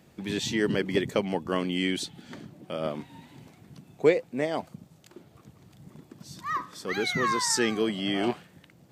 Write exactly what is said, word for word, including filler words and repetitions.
this year, maybe get a couple more grown ewes. Um, quit now. So this was a single ewe.